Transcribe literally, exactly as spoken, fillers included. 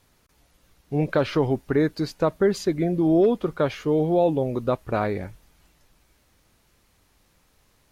Um cachorro preto está perseguindo outro cachorro ao longo da praia.